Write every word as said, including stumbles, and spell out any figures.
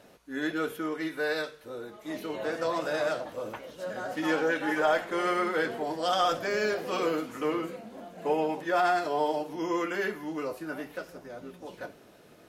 Une souris verte qui sautait dans l'herbe, tirait du la queue et fondra des œufs bleus. Combien en voulez-vous? Alors s'il y en avait quatre, ça fait un, deux, trois, quatre.